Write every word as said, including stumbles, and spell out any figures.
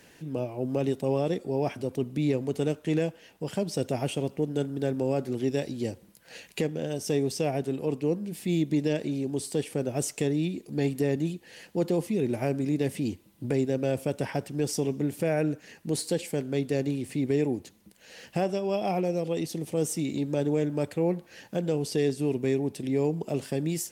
مع عمال طوارئ ووحدة طبية متنقلة وخمسة عشر طنا من المواد الغذائية. كما سيساعد الأردن في بناء مستشفى عسكري ميداني وتوفير العاملين فيه، بينما فتحت مصر بالفعل مستشفى ميداني في بيروت. هذا وأعلن الرئيس الفرنسي إيمانويل ماكرون أنه سيزور بيروت اليوم الخميس